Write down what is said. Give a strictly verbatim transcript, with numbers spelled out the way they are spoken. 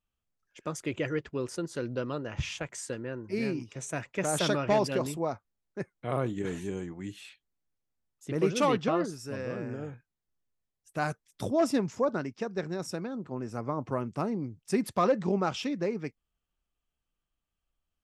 Je pense que Garrett Wilson se le demande à chaque semaine. Et qu'est-ce ça, qu'est-ce à ça chaque passe qu'il reçoit. Aïe, aïe, aïe, oui. C'est Mais les Chargers, euh, c'était la troisième fois dans les quatre dernières semaines qu'on les avait en prime time. Tu sais, tu parlais de gros marché, Dave.